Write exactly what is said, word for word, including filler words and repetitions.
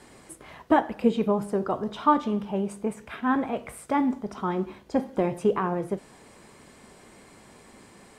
But because you've also got the charging case, this can extend the time to thirty hours of